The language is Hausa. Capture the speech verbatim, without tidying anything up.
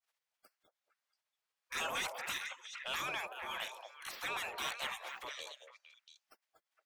Kalwasta launin kore saman dajin fili.